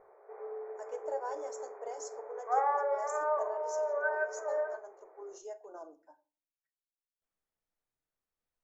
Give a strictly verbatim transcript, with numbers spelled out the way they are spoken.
Aquest treball ha estat pres com un exemple clàssic d'anàlisi formalista en antropologia econòmica.